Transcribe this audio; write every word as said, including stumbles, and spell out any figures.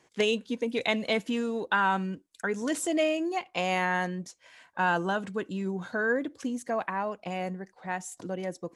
Thank you. Thank you. And if you um, are listening and uh, loved what you heard, please go out and request Loria's book,